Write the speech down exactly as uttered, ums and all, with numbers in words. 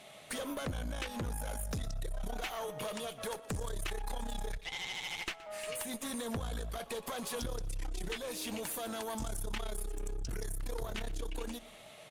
Kuyambana na inozazchite Munga auba mia dope boys they call me the Sintine mwale pate pancheloti Kibeleshi mufana wa mazo mazo Presto wanachokoni